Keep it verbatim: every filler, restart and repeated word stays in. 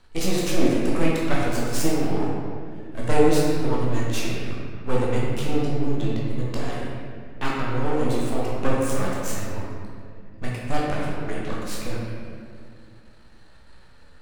It is true that the great battles of the Civil War are those that were in Manchuria, where the men killed and wounded in a day outnumber all those who fought on both sides of the Civil War, making that battle read like a skirmish.